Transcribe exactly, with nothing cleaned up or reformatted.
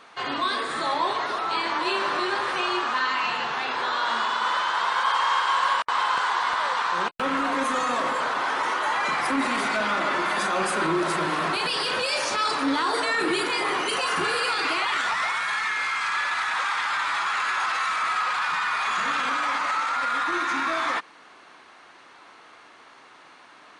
One song, and we will say bye right now. 여러분께서 소리 지르시다가 다시 나올 수 모르겠어요. Maybe if you shout louder, we can we can hear you again.